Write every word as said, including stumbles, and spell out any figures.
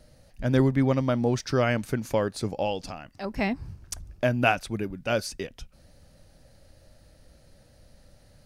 And there would be one of my most triumphant farts of all time. Okay. And that's what it would, that's it.